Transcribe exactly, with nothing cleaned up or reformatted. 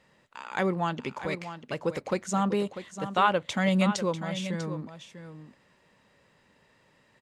I would want it to be quick, like quick. with a quick zombie. Like quick zombie. The thought of turning, the thought into, of a, turning mushroom, into a mushroom